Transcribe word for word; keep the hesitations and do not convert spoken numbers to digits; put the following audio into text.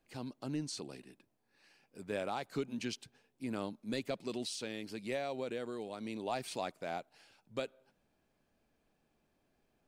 come uninsulated. That I couldn't just, you know, make up little sayings like, yeah, whatever, well, I mean, life's like that. But